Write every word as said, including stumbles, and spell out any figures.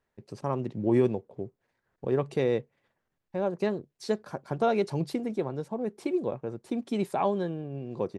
또 사람들이 모여놓고 뭐 이렇게 해가지고 그냥 진짜 가- 간단하게 정치인들끼리 만든 서로의 팀인 거야. 그래서 팀끼리 싸우는 거지.